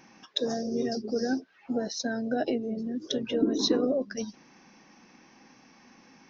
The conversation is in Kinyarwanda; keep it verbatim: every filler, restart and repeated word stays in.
turamiragura ugasanga ibintu tubyubatseho ukagenda